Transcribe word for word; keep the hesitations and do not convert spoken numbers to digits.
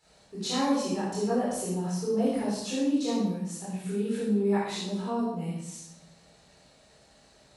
The charity that develops in us will make us truly generous and free from the reaction of hardness.